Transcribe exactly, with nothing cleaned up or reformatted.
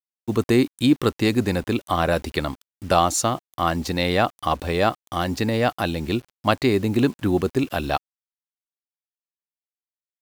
രൂപത്തെ ഈ പ്രത്യേക ദിനത്തിൽ ആരാധിക്കണം. ദാസ, ആഞ്ജനേയ, അഭയ, ആഞ്ജനേയ അല്ലെങ്കിൽ മറ്റേതെങ്കിലും രൂപത്തിൽ അല്ല.